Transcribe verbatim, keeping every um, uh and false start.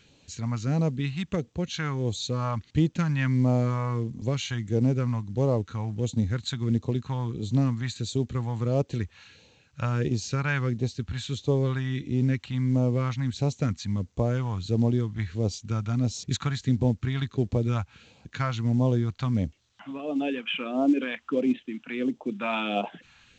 S Ramazana bih ipak počeo sa pitanjem vašeg nedavnog boravka u Bosni i Hercegovini. Koliko znam, vi ste se upravo vratili iz Sarajeva gdje ste prisustvovali i nekim važnim sastancima. Pa evo, zamolio bih vas da danas iskoristimo priliku pa da kažemo malo i o tome. Hvala najljepša, Amire. Koristim priliku da